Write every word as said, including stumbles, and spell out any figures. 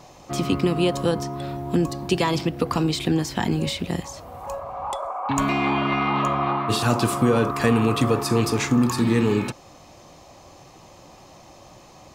tief ignoriert wird und die gar nicht mitbekommen, wie schlimm das für einige Schüler ist. Ich hatte früher halt keine Motivation, zur Schule zu gehen und